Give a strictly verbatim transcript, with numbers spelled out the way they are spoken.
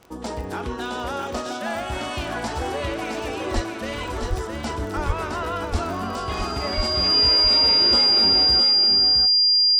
I'm not ashamed to say that things are okay.